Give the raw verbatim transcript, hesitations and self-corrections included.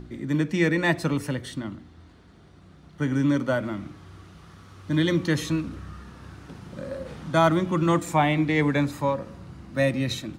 ഇതിൻ്റെ theory natural സെലക്ഷനാണ്, പ്രകൃതി നിർദ്ധാരണമാണ്. ഇതിൻ്റെ limitation, Darwin could not find evidence four variation.